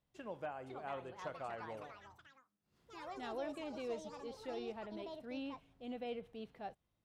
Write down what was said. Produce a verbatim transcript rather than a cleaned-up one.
value out of the chuck eye roll. Now what I'm going to do is, is show you how to make three innovative beef cuts.